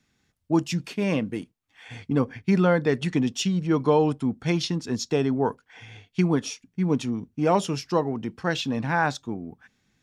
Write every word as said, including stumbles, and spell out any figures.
what you can be. You know, he learned that you can achieve your goals through patience and steady work. He went, he went to, he also struggled with depression in high school.